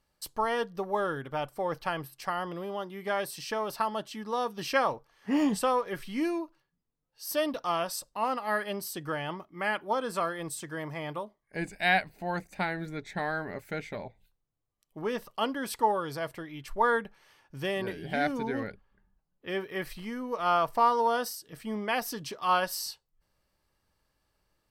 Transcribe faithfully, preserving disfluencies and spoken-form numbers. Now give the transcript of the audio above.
spread the word about Fourth Time's the Charm, and we want you guys to show us how much you love the show. So if you send us on our Instagram, Matt, what is our Instagram handle? It's at Fourth Time's the Charm official. With underscores after each word. Then yeah, you, you have to do it. If, if you uh, follow us, if you message us